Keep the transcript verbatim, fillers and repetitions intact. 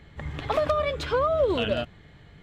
Oh my god, and Toad!